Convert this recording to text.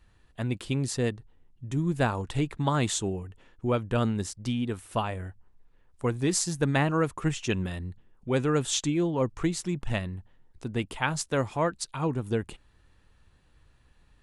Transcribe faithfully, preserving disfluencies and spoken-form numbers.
And the king said, Do thou take my sword, who have done this deed of fire. For this is the manner of Christian men, whether of steel or priestly pen, that they cast their hearts out of their